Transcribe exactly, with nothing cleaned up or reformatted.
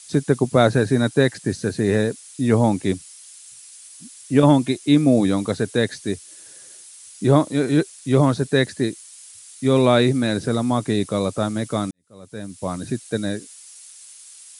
sitten kun pääsee siinä tekstissä siihen johonkin, johonkin imuun, jonka se teksti, johon, johon se teksti jollain ihmeellisellä magiikalla tai mekaniikalla tempaa, niin sitten ne